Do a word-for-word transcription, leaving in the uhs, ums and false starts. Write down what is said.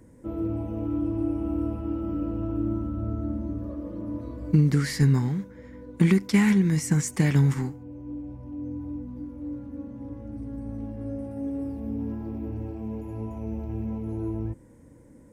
Doucement, le calme s'installe en vous.